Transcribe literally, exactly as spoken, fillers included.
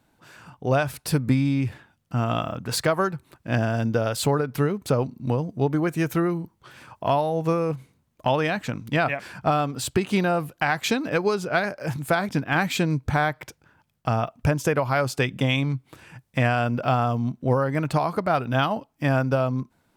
left to be uh, discovered and uh, sorted through. So we'll we'll be with you through all the all the action. Yeah. Yep. Um, speaking of action, it was uh, in fact an action-packed uh, Penn State Ohio State game, and um, we're going to talk about it now. And um,